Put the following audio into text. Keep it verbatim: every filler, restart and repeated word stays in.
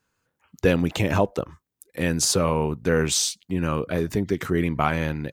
then we can't help them. And so there's, you know, I think that creating buy-in